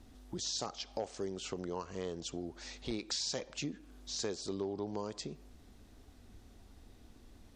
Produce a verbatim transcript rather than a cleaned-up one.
with such offerings from your hands will he accept you, says the Lord Almighty.